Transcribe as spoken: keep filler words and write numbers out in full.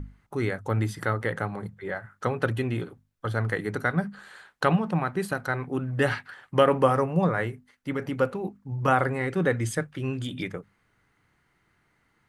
Aku ya kondisi kalau kayak kamu itu ya, kamu terjun di perusahaan kayak gitu karena kamu otomatis akan udah baru-baru mulai tiba-tiba tuh barnya itu udah di set tinggi gitu.